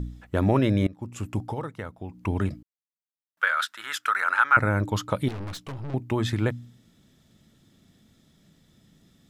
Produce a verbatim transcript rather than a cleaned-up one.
ja moni niin kutsuttu korkeakulttuuri nopeasti historian hämärään, koska ilmasto muuttui sille